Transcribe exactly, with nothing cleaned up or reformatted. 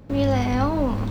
มีแล้ว